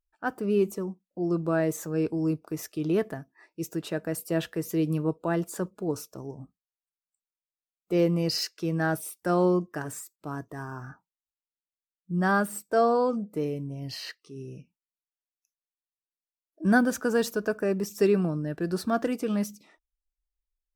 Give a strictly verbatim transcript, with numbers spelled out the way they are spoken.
Ответил, улыбаясь своей улыбкой скелета и стуча костяшкой среднего пальца по столу. «Денежки на стол, господа! На стол денежки!» Надо сказать, что такая бесцеремонная предусмотрительность